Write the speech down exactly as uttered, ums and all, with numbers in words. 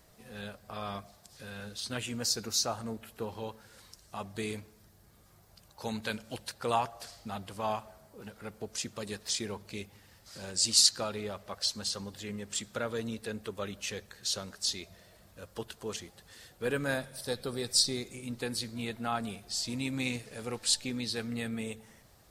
a snažíme se dosáhnout toho, abychom ten odklad na dva, po případě tři roky získali a pak jsme samozřejmě připraveni tento balíček sankcí podpořit. Vedeme v této věci i intenzivní jednání s jinými evropskými zeměmi.